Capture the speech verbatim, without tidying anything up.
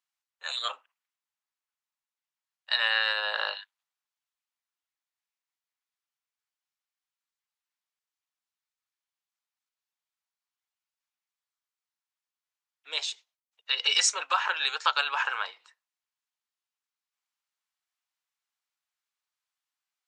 آه. آه. ماشي. آه، اسم البحر اللي بيطلق عليه البحر الميت.